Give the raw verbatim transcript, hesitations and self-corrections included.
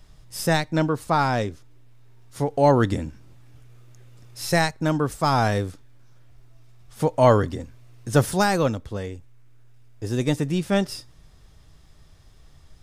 Sack number five for Oregon. Sack number five for Oregon. It's a flag on the play. Is it against the defense?